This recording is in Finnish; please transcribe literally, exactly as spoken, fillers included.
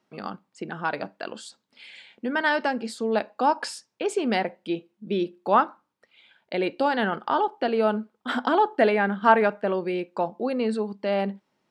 huomioon siinä harjoittelussa. Nyt mä näytänkin sulle kaksi esimerkkiviikkoa. Eli toinen on aloittelijan, aloittelijan harjoitteluviikko uinnin suhteen,